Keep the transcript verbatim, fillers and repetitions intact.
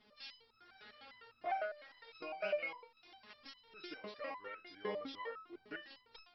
Alright, so on that note, this show is copyrighted to the O M S R with Big